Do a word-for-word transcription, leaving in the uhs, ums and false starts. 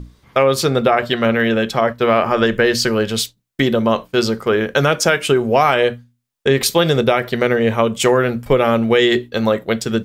That was in the documentary. They talked about how they basically just beat him up physically. And that's actually why they explained in the documentary how Jordan put on weight and like went to the